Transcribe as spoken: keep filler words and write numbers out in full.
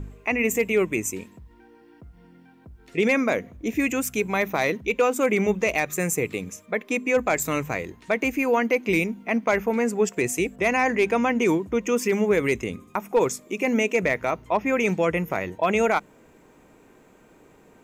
and reset your P C. Remember, if you choose keep my file, it also removes the apps and settings, but keep your personal file. But if you want a clean and performance boost P C, then I will recommend you to choose remove everything. Of course, you can make a backup of your important file on your